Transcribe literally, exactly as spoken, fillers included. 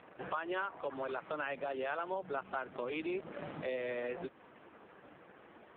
España, como en la zona de calle Álamo, Plaza Arcoiris, eh,